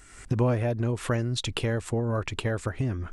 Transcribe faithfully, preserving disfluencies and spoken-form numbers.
The boy had no friends to care for or to care for him.